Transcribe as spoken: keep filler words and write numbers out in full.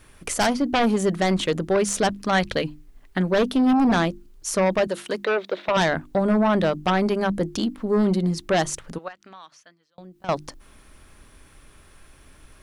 Excited by his adventure, the boy slept lightly, and waking in the night, saw by the flicker of the fire Onawandah binding up a deep wound in his breast with wet moss and his own belt.